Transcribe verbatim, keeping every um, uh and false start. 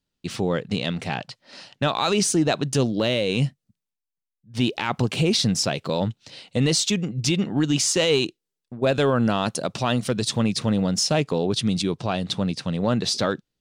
for the MCAT. Now, obviously, that would delay the application cycle, and this student didn't really say whether or not applying for the twenty twenty-one cycle, which means you apply in twenty twenty-one to start